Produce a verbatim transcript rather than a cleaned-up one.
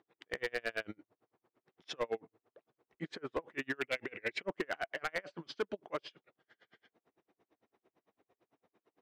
And so he says, okay, you're a diabetic. I said, okay. And I asked him a simple question.